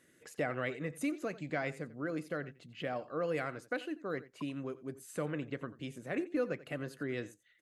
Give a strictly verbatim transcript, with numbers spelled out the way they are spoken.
down right. And it seems like you guys have really started to gel early on, especially for a team with, with so many different pieces. How do you feel the chemistry has